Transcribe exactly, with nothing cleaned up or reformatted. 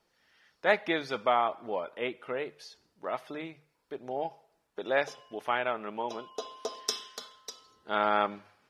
That gives about, what, eight crepes, roughly, a bit more, a bit less. We'll find out in a moment. Um,